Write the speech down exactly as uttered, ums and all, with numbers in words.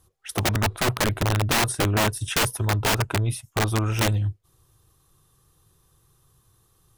что подготовка рекомендаций является частью мандата Комиссии по разоружению.